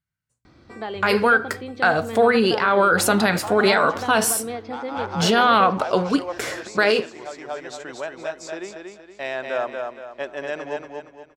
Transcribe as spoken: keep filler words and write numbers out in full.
I work a forty-hour, sometimes forty-hour plus job a week, right? How your history went in that city, and um, and, and then we'll